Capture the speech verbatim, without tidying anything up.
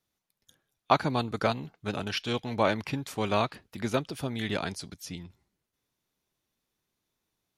Ackermann begann, wenn eine Störung bei einem Kind vorlag, die gesamte Familie einzubeziehen.